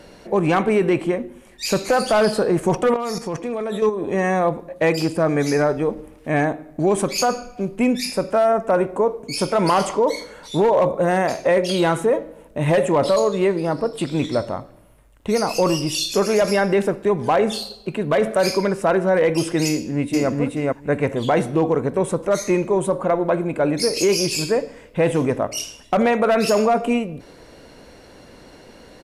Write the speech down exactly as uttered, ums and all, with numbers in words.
और यहाँ पे ये देखिए सत्रह तारीख फोस्टर वाला फोस्टिंग वाला जो एग था मेरा जो वो सत्रह तीन सत्रह तारीख को सत्रह मार्च को वो एग यहाँ से हैच हुआ था और ये यहाँ पर चिक निकला था, ठीक है ना। और टोटली आप यहाँ देख सकते हो बाईस इक्कीस बाईस तारीख को मैंने सारे सारे एग उसके नीचे नीचे रखे थे, बाईस दो को रखे थे, तो सत्रह तीन को सब खराब हो बाकी निकाल लिए थे, एक इसमें से हैच हो गया था। अब मैं बताना चाहूँगा कि